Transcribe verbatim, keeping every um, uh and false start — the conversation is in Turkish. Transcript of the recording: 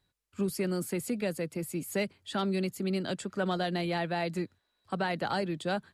Rusya'nın Sesi gazetesi ise Şam yönetiminin açıklamalarına yer verdi. Haberde ayrıca